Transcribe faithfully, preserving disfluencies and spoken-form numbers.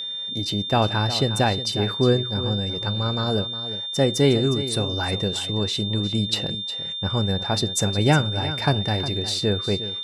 以及到她现在结婚，然后呢也当妈妈了，在这一路走来的所有心路历程，然后呢她是怎么样来看待这个社会